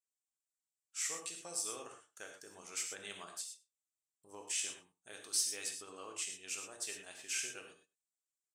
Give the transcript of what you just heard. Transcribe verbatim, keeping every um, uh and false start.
Шок и позор, как ты можешь понимать. В общем, эту связь было очень нежелательно афишировать.